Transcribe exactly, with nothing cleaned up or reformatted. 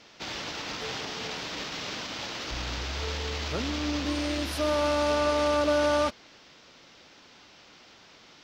Handi Salah